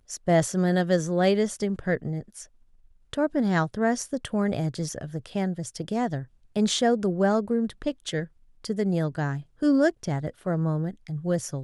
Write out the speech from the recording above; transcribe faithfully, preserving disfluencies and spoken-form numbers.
specimen of his latest impertinence. Torpenhow thrust the torn edges of the canvas together and showed the well-groomed picture to the Nilghai, who looked at it for a moment and whistled.